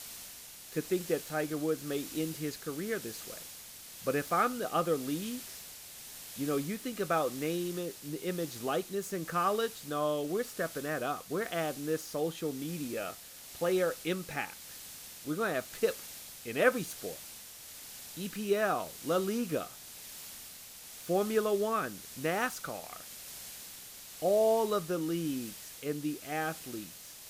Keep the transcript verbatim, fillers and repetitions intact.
to think that Tiger Woods may end his career this way. But if I'm the other leagues, you know, you think about name, image, likeness in college. No, we're stepping that up. We're adding this social media, player impact. We're going to have P I P in every sport. E P L, La Liga, Formula One, NASCAR. All of the leagues and the athletes